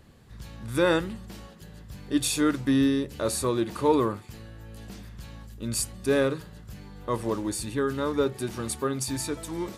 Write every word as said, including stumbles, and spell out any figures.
then it should be a solid color, instead of what we see here now that the transparency is set to